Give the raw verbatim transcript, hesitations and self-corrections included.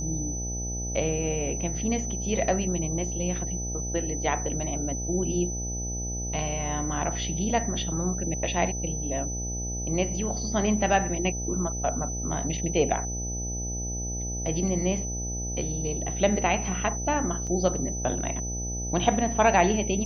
إمم. آآ كان في ناس كتير أوي من الناس اللي هي خفيفة الظِل دي، عبد المنعم مدبولي، آآ ما أعرفش جيلك مش ه ممكن ما يبقاش عارف ال الناس دي، وخصوصًا أنت بقى بما إنّك بتقول ما ت ما ما مش متابع. فدي من الناس اللي الأفلام بتاعتها حتى محفوظة بالنسبة لنا يعني، ونحب نتفرّج عليها تاني